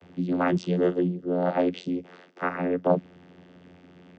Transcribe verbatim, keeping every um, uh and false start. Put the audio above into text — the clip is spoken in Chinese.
已经完结了的一个 I P， 它还包